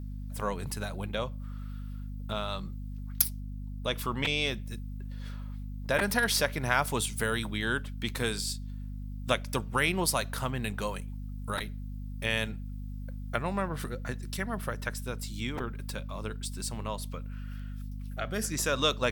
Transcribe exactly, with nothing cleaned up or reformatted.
throw into that window. Um, like for me, it, it, that entire second half was very weird because like the rain was like coming and going, right? And I don't remember if, I can't remember if I texted that to you or to other to someone else, but I basically said, look, like